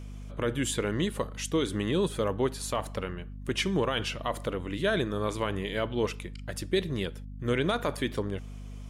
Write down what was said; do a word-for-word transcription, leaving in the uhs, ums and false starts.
Продюсеры «Мифа», что изменилось в работе с авторами? Почему раньше авторы влияли на название и обложки, а теперь нет? Но Ренат ответил мне: